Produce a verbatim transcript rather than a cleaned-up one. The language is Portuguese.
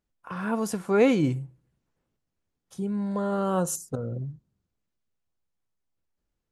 Ah, você foi aí? Que massa!